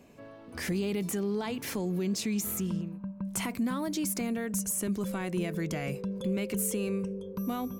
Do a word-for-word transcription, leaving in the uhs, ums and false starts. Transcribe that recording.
Create a delightful wintry scene. Technology standards simplify the everyday and make it seem, well,